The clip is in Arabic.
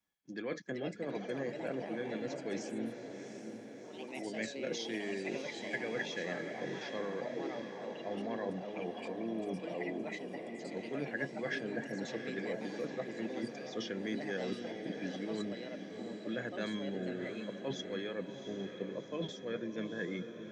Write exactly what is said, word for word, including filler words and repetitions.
دلوقتي كان ممكن ربنا يخلقنا كلّنا ناس كويسين وما يخلقش حاجة وحشة يعني أو شر أو أو مرض أو حروب أو أو كل الحاجات الوحشة اللي إحنا بنشوفها دلوقتي، دلوقتي الواحد بييجي يفتح السوشيال ميديا أو يفتح التلفزيون كلّها دم وأطفال صغيّرة بتموت، طَب الأطفال الصغيّرة دي ذنبها إيه؟